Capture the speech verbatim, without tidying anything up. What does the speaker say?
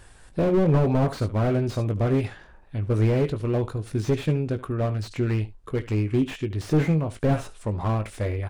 There were no marks of violence on the body, and with the aid of a local physician, the coroner's jury quickly reached a decision of death from heart failure.